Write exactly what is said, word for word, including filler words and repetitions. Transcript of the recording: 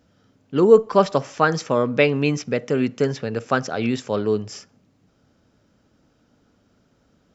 lower cost of funds for a bank means better returns when the funds are used for loans